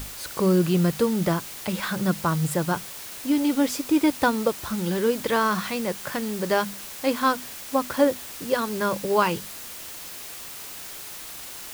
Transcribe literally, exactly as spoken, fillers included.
ꯁ꯭ꯀꯨꯜꯒꯤ ꯃꯇꯨꯡꯗ ꯑꯩꯍꯥꯛꯅ ꯄꯥꯝꯖꯕ ꯌꯨꯅꯤꯚꯔꯁꯤꯇꯤꯗ ꯇꯝꯕ ꯐꯪꯂꯔꯣꯏꯗ꯭ꯔꯥ ꯍꯥꯏꯅ ꯈꯟꯕꯗ ꯑꯩꯍꯥꯛ ꯋꯥꯈꯜ ꯌꯥꯝꯅ ꯋꯥꯏ ꯫